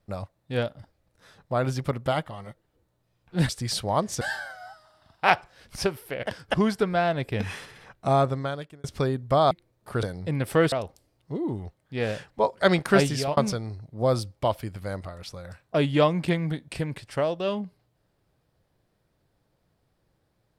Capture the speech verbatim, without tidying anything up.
No. Yeah. Why does he put it back on her? Steve Swanson. It's a fair. Who's the mannequin? Uh, the mannequin is played by Kristen. In the first row. Ooh. Yeah. Well, I mean, Christy young, Swanson was Buffy the Vampire Slayer. A young Kim Kim Cattrall, though?